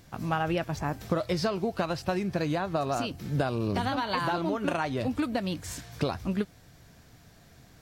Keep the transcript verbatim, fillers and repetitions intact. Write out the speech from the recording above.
me l'havia passat. Però és algú que ha d'estar dintre ja de la, sí. del, del món ratlla. Un club d'amics. Clar. Un club